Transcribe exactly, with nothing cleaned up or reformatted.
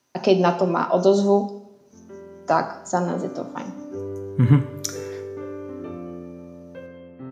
a keď na to má odozvu, tak za nás je to fajn. Mhm.